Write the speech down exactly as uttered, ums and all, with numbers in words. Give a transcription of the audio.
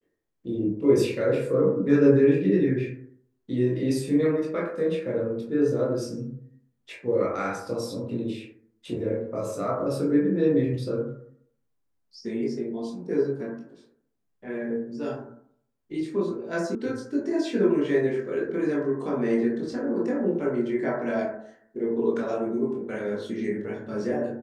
E, pô, esses caras foram verdadeiros guerreiros. E, e esse filme é muito impactante, cara, é muito pesado, assim. Tipo, a, a situação que eles tiveram que passar para sobreviver mesmo, sabe? Sim, sim, com certeza, cara. É bizarro. E, tipo, assim, tu, tu tem assistido alguns gêneros, por, por exemplo, comédia. Tu sabe, tem algum pra me indicar pra, pra eu colocar lá no grupo pra sugerir pra rapaziada?